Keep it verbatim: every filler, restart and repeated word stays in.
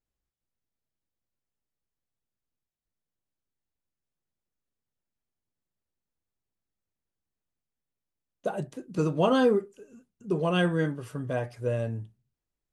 The, the, the one I the one I remember from back then